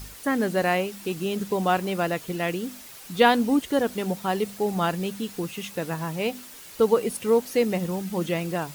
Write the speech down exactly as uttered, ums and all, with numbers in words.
سا نظر آئے کہ گیند کو مارنے والا کھلاڑی جان بوجھ کر اپنے مخالف کو مارنے کی کوشش کر رہا ہے تو وہ اسٹروک سے محروم ہو جائیں گا۔